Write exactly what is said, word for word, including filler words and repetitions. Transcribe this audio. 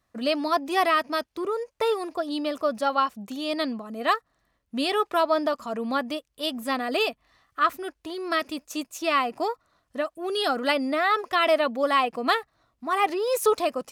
ले मध्यरातमा तुरुन्तै उनको इमेलको जवाफ दिएनन् भनेर मेरो प्रबन्धकहरूमध्ये एकजनाले आफ्नो टिममाथि चिच्याएको र उनीहरूलाई नाम काढेर बोलाएकोमा मलाई रिस उठेको थियो।